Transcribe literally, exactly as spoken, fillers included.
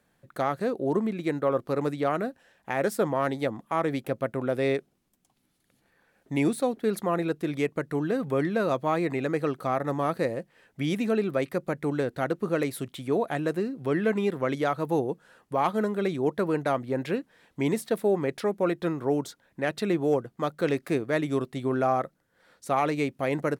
க்காக ஒரு million dollar பெறுமதியான அரச மானியம் அறிவிக்கப்பட்டுள்ளது. நியூ சவுத் வேல்ஸ் மாநிலத்தில் ஏற்பட்டுள்ள வெள்ள அபாய நிலைமைகள் காரணமாக வீதிகளில் வைக்கப்பட்டுள்ள தடுப்புகளை சுற்றியோ அல்லது வெள்ள நீர் வழியாகவோ வாகனங்களை ஓட்ட வேண்டாம் என்று minister for metropolitan roads நேட்டலி ward மக்களுக்கு வலியுறுத்தியுள்ளார். சாலையை பயன்படுத்த